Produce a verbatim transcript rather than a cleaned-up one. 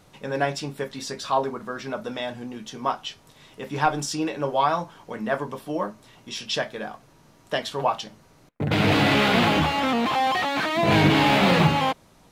in the nineteen fifty-six Hollywood version of The Man Who Knew Too Much. If you haven't seen it in a while, or never before, you should check it out. Thanks for watching.